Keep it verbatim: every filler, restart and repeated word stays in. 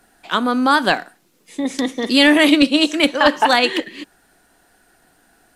I'm a mother. You know what I mean? It was like